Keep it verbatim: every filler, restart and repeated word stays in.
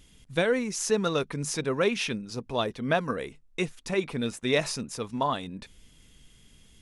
Very similar considerations apply to memory, if taken as the essence of mind.